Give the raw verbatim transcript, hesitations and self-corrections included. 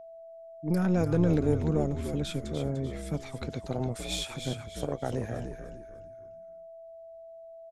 لا لا، ده انا اللي جايبه له على الفلاشة يتفتحه كده طالما مفيش حاجة هتفرج عليها يعني.